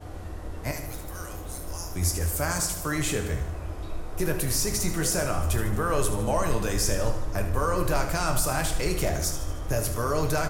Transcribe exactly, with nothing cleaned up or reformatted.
And with Burrow's, you always get fast, free shipping. Get up to sixty percent off during Burrow's Memorial Day sale at burrow.com slash ACAST. That's burrow.com